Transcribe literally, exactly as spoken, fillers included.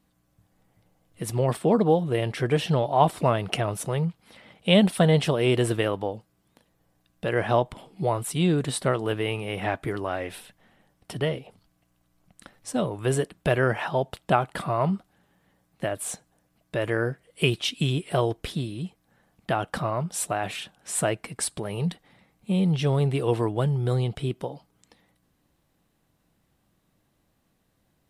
It's more affordable than traditional offline counseling, and financial aid is available. BetterHelp wants you to start living a happier life today. So visit better help dot com. That's better, H E L P dot com slash psych explained and join the over one million people